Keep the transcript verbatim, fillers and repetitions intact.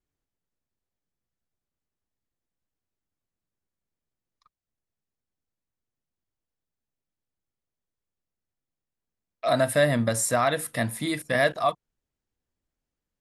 انا فاهم، بس عارف كان في افيهات أك...